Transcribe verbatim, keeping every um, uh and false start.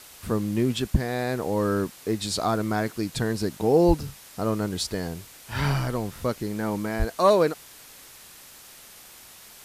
from New Japan, or it just automatically turns it gold? I don't understand. I don't fucking know, man. Oh, and